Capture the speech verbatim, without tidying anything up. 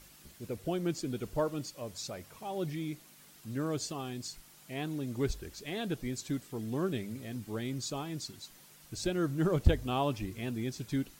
with appointments in the departments of psychology, neuroscience, and linguistics, and at the Institute for Learning and Brain Sciences, the Center of Neurotechnology, and the Institute